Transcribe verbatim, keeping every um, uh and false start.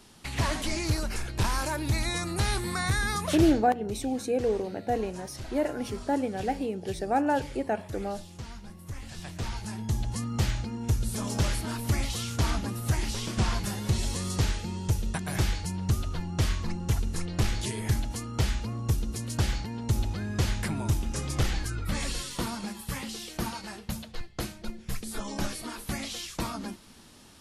enim valmis uusi eluruume Tallinnas, järgnesid Tallinna lähiümbruse vallad ja Tartumaa.